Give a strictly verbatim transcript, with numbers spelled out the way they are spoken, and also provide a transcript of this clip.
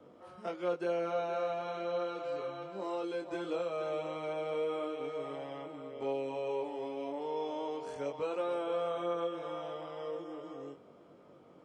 فقط از حال دلم با خبرم